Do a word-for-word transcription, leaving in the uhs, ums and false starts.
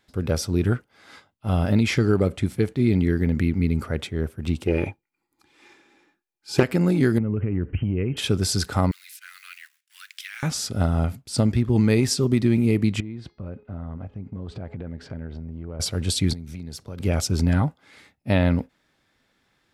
per deciliter. Uh, any sugar above two fifty, and you're going to be meeting criteria for D K A. Secondly, you're going to look at your pH. So this is commonly found on your blood gas. Uh, some people may still be doing E A B Gs, but um, I think most academic centers in the U S are just using venous blood gases now. And